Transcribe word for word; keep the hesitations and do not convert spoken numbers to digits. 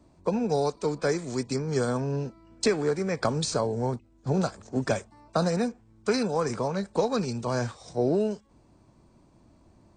咁我到底會點樣？即係會有啲咩感受？我好難估計。但係咧，對於我嚟講咧，嗰個年代係好